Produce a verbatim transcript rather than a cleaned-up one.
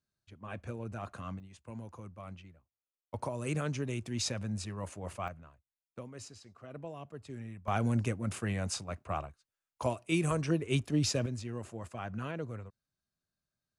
at my pillow dot com and use promo code Bongino. Or call eight hundred, eight three seven, zero four five nine. Don't miss this incredible opportunity to buy one, get one free on select products. Call eight hundred, eight three seven, zero four five nine or go to the